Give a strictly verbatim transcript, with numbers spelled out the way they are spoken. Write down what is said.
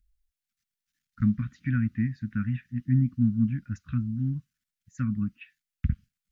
Comme particularité, ce tarif est uniquement vendu à Strasbourg et Sarrebruck.